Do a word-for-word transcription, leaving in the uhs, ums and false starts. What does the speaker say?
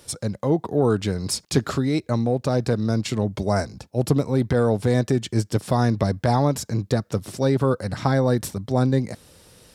and Oak Origins to create a multi-dimensional blend. Ultimately, Barrel Vantage is defined by balance and depth of flavor and highlights the blending